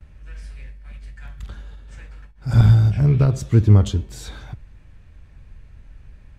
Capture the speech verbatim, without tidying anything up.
Uh, and that's pretty much it.